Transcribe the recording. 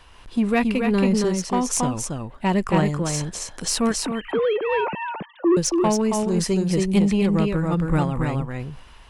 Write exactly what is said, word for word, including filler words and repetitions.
He recognizes, he recognizes also, also at a glance, at a glance the sort, the sort was always losing his India, India rubber, rubber umbrella, umbrella ring. ring.